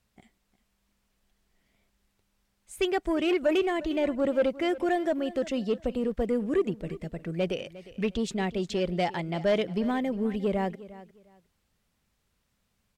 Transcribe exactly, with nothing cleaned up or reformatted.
சிங்கப்பூரில் வெளிநாட்டினர் ஒருவருக்கு குரங்கம்மை தொற்று ஏற்பட்டிருப்பது உறுதிப்படுத்தப்பட்டுள்ளது. பிரிட்டிஷ் நாட்டைச் சேர்ந்த அந்நபர் விமான ஊழியராக